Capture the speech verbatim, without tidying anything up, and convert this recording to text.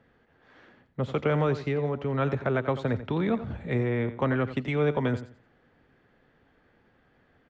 Nosotros hemos decidido como tribunal dejar la causa en estudio eh, con el objetivo de comenzar